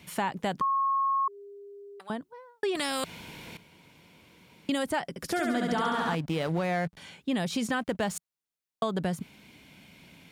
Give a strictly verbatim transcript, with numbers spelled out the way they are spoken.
The fact that the went, well, you know, you know, it's a sort of Madonna idea where, you know, she's not the best, the best